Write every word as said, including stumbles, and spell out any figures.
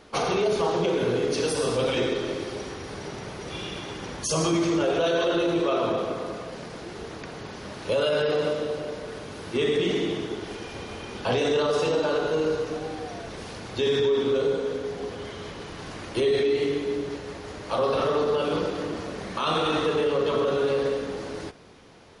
ആത്മീയ സാമൂഹ്യങ്ങളിൽ ചില സന്ദർഭങ്ങളിൽ സംഭവിക്കുന്ന എല്ലാവരുടെ വിഭാഗം ഏതായാലും എ പി അടിയന്തരാവസ്ഥയുടെ കാലത്ത് ജയിലിൽ പോയിട്ടുണ്ട്. എ പി അറുപത്തിരണ്ട് അറുപത്തിനാലും ആ നിലയിൽ തന്നെ ഒറ്റപ്പെടലിനെ